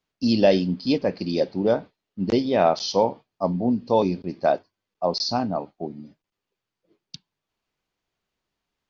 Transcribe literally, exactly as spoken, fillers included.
I la inquieta criatura deia açò amb un to irritat, alçant el puny.